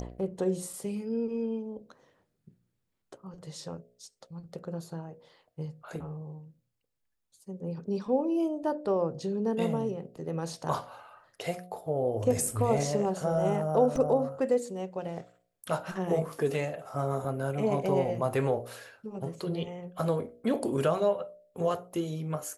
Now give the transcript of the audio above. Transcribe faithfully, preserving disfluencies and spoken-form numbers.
えっと、いっせん、どうでしょう。ちょっと待ってください。えっはい。と、に日本円だと17ええ。万円って出ました。あ、結構です結構しね。ますね。往復、往復あですね、これ。あ、あ、往はい。復で。ああ、なるええ、えほど。まあえ、でも、そうです本当に、ね。あの、よく裏側って言います